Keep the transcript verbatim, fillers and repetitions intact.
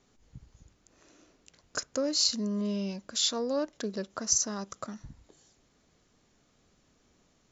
кто сильнее кашалот или касатка